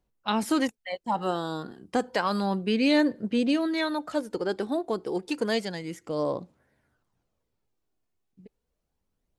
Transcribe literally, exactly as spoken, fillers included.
あ、そうですね、多分。だってあの、ビリエン、ビリオネアの数とか、だって香港って大きくないじゃないですか。